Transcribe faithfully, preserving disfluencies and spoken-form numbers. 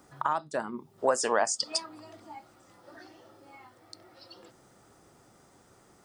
Abdam was arrested.